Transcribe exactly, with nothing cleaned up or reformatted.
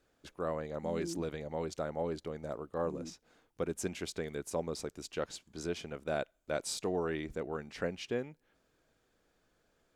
growing. I'm always mm. living. I'm always dying. I'm always doing that regardless. Mm. But it's interesting that it's almost like this juxtaposition of that that story that we're entrenched in